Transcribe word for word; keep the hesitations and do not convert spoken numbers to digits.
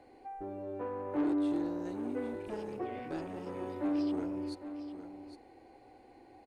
Would you leave like back?